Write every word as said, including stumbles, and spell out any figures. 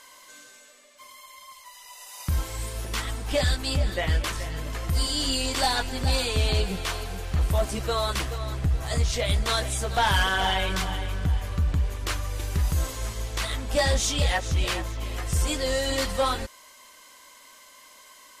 Nem kell mindent így látni még a fotikon, ez is egy nagy szabály. Nem kell sietni, színűd van.